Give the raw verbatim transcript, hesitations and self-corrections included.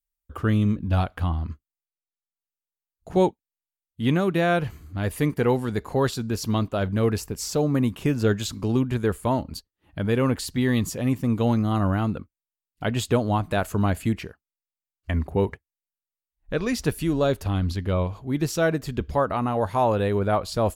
cream dot com. Quote, "You know, Dad, I think that over the course of this month, I've noticed that so many kids are just glued to their phones, and they don't experience anything going on around them. I just don't want that for my future." End quote. At least a few lifetimes ago, we decided to depart on our holiday without cell